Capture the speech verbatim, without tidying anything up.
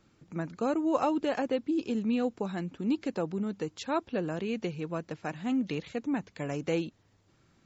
خدمتګار وو او د ادبي علمي او پوهنتوني کتابونو د چاپ له لارې د هیواد د فرهنګ ډیر خدمت کړی دی.